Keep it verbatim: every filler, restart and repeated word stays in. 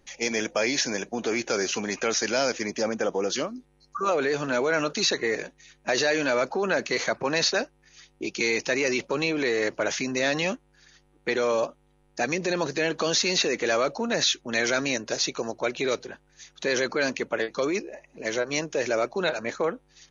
en el país en el punto de vista de suministrársela definitivamente a la población? Probable, es una buena noticia que allá hay una vacuna que es japonesa y que estaría disponible para fin de año, pero también tenemos que tener conciencia de que la vacuna es una herramienta, así como cualquier otra. Ustedes recuerdan que para el COVID la herramienta es la vacuna, la mejor,